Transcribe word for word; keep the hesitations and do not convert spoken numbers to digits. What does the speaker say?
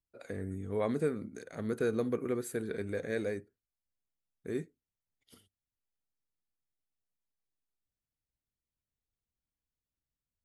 يعني هو عامة، عامة اللمبة الأولى بس اللي اللي هي العيد. إيه؟